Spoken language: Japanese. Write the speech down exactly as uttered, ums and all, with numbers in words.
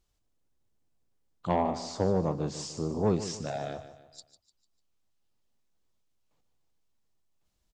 ああ、そうなんです。すごいですね。